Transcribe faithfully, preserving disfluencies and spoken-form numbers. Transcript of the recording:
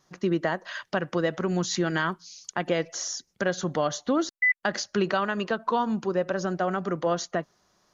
activitat per poder promocionar aquests pressupostos, explicar una mica com poder presentar una proposta